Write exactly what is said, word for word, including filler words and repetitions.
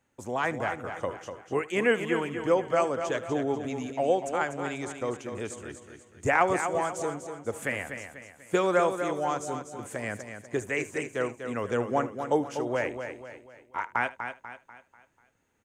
linebacker coach. We're interviewing Bill Belichick, who will be the all-time winningest coach in history. Dallas wants him, the fans. Philadelphia wants him, the fans, because they think they're, you know, they're one coach away. I, I, I,